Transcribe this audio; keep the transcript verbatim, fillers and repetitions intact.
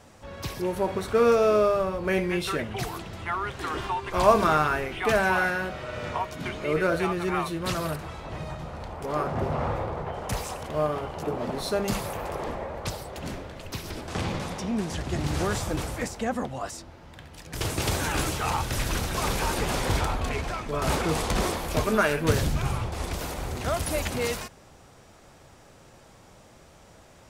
Gua fokus ke main mission. Oh my god. Ya udah sini sini sini mana mana. Waduh. Waduh, nggak bisa nih. Demons are getting worse than Fisk ever was. Waduh, nggak kena ya gue ya. Okay, kids.